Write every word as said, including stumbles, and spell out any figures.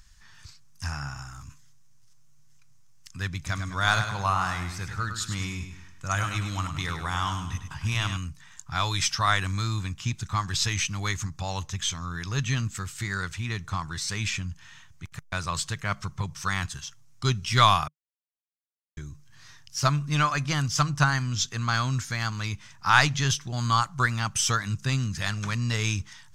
Uh, they become radicalized. It hurts me that I don't even want to be around him. I always try to move and keep the conversation away from politics or religion for fear of heated conversation, because I'll stick up for Pope Francis. Good job. Some, you know, again, sometimes in my own family, I just will not bring up certain things. And when they